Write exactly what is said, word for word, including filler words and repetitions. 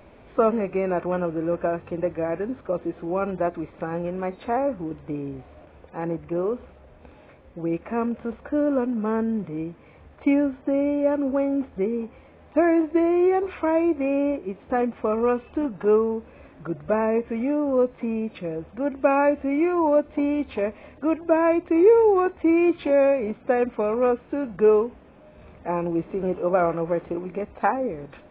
song again at one of the local kindergartens, because it's one that we sang in my childhood days. And it goes, we come to school on Monday, Tuesday and Wednesday, Thursday and Friday, it's time for us to go. Goodbye to you, oh teachers, goodbye to you, oh teacher, goodbye to you, oh teacher, it's time for us to go. And we sing it over and over till we get tired.